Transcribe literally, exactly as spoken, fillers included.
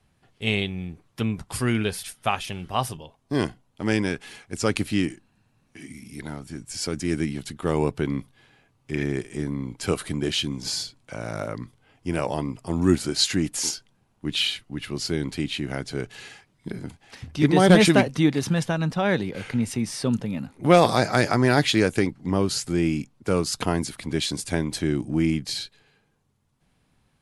in the cruelest fashion possible. Yeah. I mean, it, it's like if you, you know, this idea that you have to grow up in in tough conditions, um, you know, on, on ruthless streets, which which will soon teach you how to. You know, do you dismiss that? Be, do you dismiss that entirely, or can you see something in it? Well, I, I, I mean, actually, I think mostly those kinds of conditions tend to weed